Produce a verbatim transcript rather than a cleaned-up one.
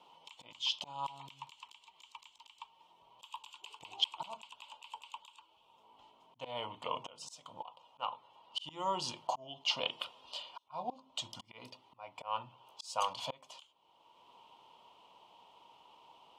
Pitch down, pitch up. There we go, there's the second one. Now, here's a cool trick. I will duplicate my gun sound effect.